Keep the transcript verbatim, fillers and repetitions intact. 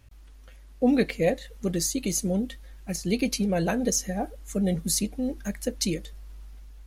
Umgekehrt wurde Sigismund als legitimer Landesherr von den Hussiten akzeptiert.